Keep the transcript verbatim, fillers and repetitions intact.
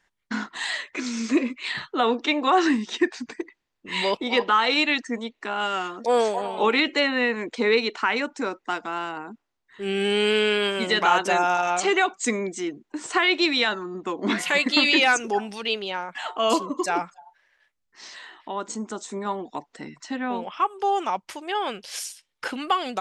근데 나 웃긴 거 하나 얘기해도 돼? 뭐? 이게 나이를 드니까 어, 어. 어릴 때는 계획이 다이어트였다가 음, 이제 나는 맞아. 체력 증진, 살기 위한 운동. 살기 위한 몸부림이야. 어. 진짜. 어, 진짜 중요한 것 같아. 체력. 어, 한 번 아프면 금방